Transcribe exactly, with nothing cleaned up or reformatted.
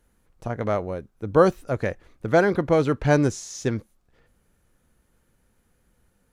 Talk about what the birth. Okay, the veteran composer penned the sym.